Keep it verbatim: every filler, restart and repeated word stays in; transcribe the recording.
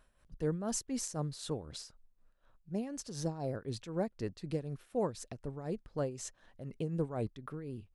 There must be some source. Man's desire is directed to getting force at the right place and in the right degree.